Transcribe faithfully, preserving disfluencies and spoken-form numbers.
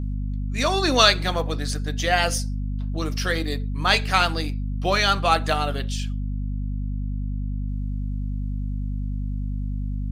The only one I can come up with is that the Jazz would have traded Mike Conley, Bojan Bogdanovic,